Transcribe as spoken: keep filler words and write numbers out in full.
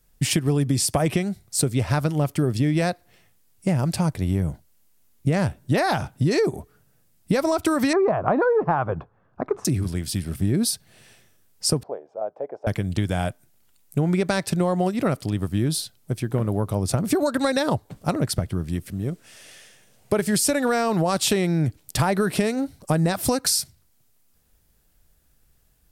should really be spiking. So if you haven't left a review yet, yeah, I'm talking to you. Yeah, yeah, you. You haven't left a review yet. I know you haven't. I can see who leaves these reviews. So please, uh, take a second and do that. And when we get back to normal, you don't have to leave reviews if you're going to work all the time. If you're working right now, I don't expect a review from you. But if you're sitting around watching Tiger King on Netflix,